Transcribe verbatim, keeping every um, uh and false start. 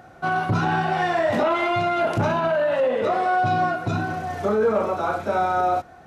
それではまた明日。